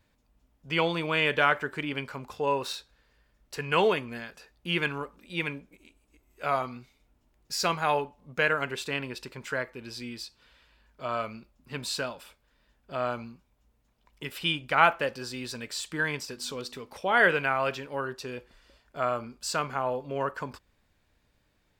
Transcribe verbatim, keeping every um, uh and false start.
the only way a doctor could even come close to knowing that, even even um, somehow better understanding, is to contract the disease um, himself. Um, if he got that disease and experienced it so as to acquire the knowledge in order to um, somehow more complete.